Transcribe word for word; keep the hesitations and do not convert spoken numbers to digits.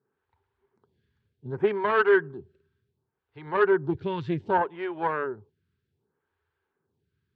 And if he murdered, he murdered because he thought you were